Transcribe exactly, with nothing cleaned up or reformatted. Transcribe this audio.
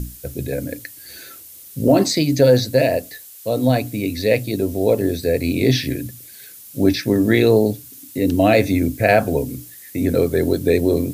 epidemic. Once he does that, unlike the executive orders that he issued, which were real, in my view, pablum, you know, they were, they were